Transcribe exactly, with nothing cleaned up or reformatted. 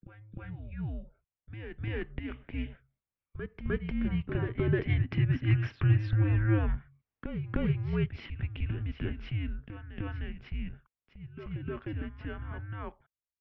Wan yo me adekki matye ka ena Entebbe Expressway Ram ka ingwec pi kilomita acel dog acel loke loke lacam manok.